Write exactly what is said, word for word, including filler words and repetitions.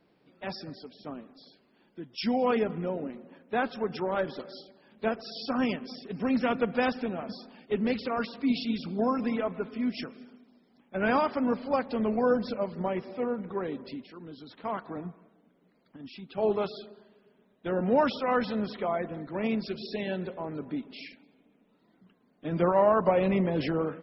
the essence of science. The joy of knowing. That's what drives us. That's science. It brings out the best in us. It makes our species worthy of the future. And I often reflect on the words of my third grade teacher, Missus Cochran, and she told us, there are more stars in the sky than grains of sand on the beach. And there are, by any measure,